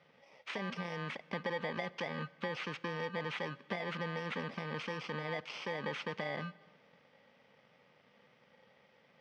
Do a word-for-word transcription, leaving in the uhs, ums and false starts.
Sometimes, this has been, that is a, that is an amazing conversation, and that's, uh, that's with a